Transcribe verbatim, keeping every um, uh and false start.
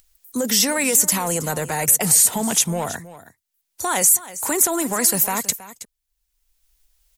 luxurious Italian leather bags, and so much more. Plus, Quince only works with factories.